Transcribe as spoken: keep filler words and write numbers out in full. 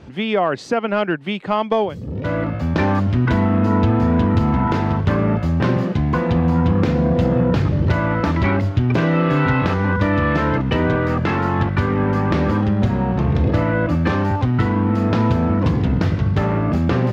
V R seven hundred V combo.